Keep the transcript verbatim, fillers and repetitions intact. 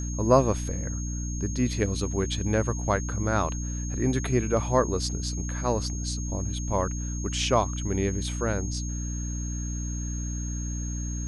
A love affair, the details of which had never quite come out, had indicated a heartlessness and callousness upon his part which shocked many of his friends.